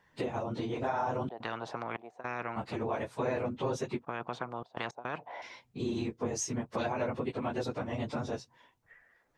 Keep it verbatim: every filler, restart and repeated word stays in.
de a dónde llegaron, de dónde se movilizaron, a qué lugares fueron, todo ese tipo de cosas me gustaría saber. Y pues si me puedes hablar un poquito más de eso también, entonces